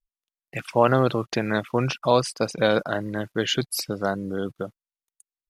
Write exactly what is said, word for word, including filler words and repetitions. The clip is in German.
Der Vorname drückt den Wunsch aus, dass er ein Beschützer sein möge.